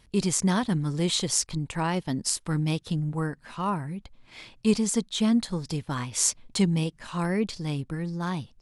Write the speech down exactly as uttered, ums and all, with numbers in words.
It is not a malicious contrivance for making work hard. It is a gentle device to make hard labor light.